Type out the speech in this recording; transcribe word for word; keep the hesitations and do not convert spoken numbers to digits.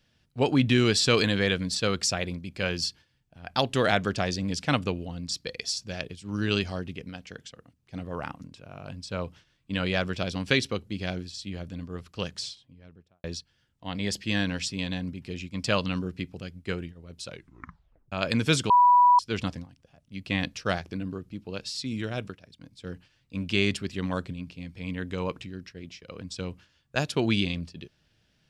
What we do is so innovative and so exciting because uh, outdoor advertising is kind of the one space that it's really hard to get metrics or kind of around. Uh, and so, you know, you advertise on Facebook because you have the number of clicks. You advertise on E S P N or C N N because you can tell the number of people that go to your website. Uh, in the physical, there's nothing like that. You can't track the number of people that see your advertisements or engage with your marketing campaign or go up to your trade show. And so that's what we aim to do.